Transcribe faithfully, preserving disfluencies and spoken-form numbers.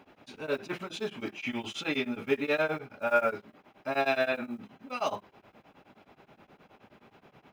uh, differences, which you'll see in the video, uh, and well,